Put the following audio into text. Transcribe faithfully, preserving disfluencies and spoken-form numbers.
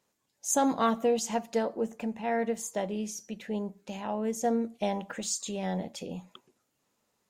Some authors have dealt with comparative studies between Taoism and Christianity.